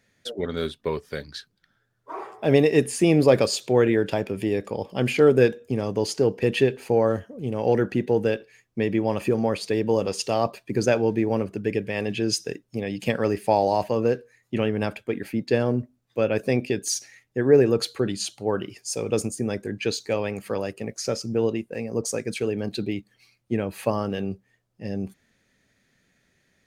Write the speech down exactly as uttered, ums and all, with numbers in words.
one of those both things. I mean, it seems like a sportier type of vehicle. I'm sure that, you know, they'll still pitch it for, you know, older people that maybe want to feel more stable at a stop, because that will be one of the big advantages that, you know, you can't really fall off of it. You don't even have to put your feet down. But I think it's, it really looks pretty sporty. So it doesn't seem like they're just going for like an accessibility thing. It looks like it's really meant to be, you know, fun and, and